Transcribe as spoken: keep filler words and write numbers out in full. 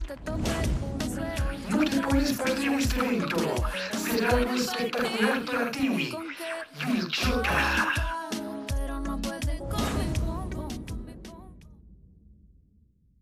No te cuides para ti un experimento. Será un espectacular para ti. Bichota.